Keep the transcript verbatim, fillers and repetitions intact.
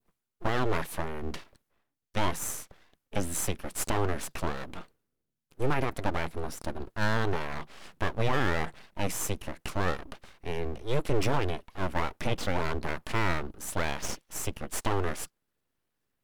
Well, my friend, this is the Secret Stoners Club. You might have to go back and listen to them all now, but we are a secret club, and you can join it over at patreon dot com slash secret stoners